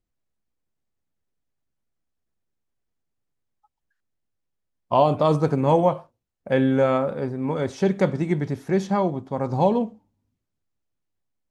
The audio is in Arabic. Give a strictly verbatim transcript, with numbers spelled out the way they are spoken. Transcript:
اه، انت قصدك ان هو ال- الم- الشركه بتيجي بتفرشها وبتوردها له.